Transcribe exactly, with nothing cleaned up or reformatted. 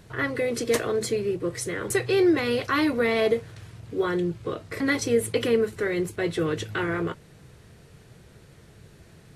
I'm going to get on to the books now. So in May, I read one book, and that is A Game of Thrones by George R R Martin.